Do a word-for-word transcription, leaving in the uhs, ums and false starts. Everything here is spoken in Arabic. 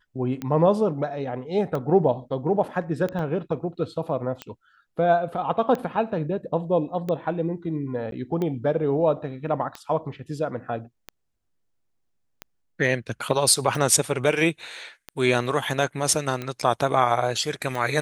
ومناظر بقى، يعني ايه، تجربه تجربه في حد ذاتها غير تجربه السفر نفسه. ف- فاعتقد في حالتك ده افضل افضل حل ممكن يكون البري، وهو انت كده معاك اصحابك مش هتزهق من حاجه. فهمتك خلاص، يبقى احنا هنسافر بري، وهنروح هناك مثلا هنطلع تبع شركة معينة